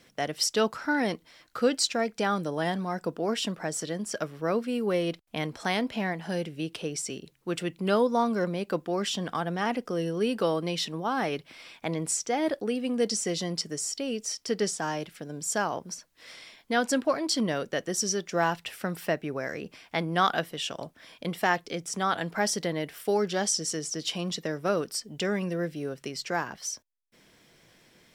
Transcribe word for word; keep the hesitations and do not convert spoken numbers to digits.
that, if still current, could strike down the landmark abortion precedents of Roe v. Wade and Planned Parenthood v. Casey, which would no longer make abortion automatically legal nationwide and instead leaving the decision to the states to decide for themselves. Now, it's important to note that this is a draft from February and not official. In fact, it's not unprecedented for justices to change their votes during the review of these drafts.